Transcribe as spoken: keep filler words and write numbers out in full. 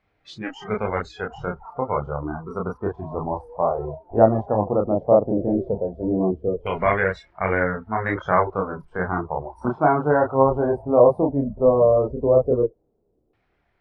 nie przygotować się przed powodzią, jakby zabezpieczyć domostwa. I ja mieszkam akurat na czwartym piętrze, także nie mam się o co obawiać, ale mam większe auto, więc przyjechałem pomóc. Myślałem, że jako, że jest tyle osób i to sytuacja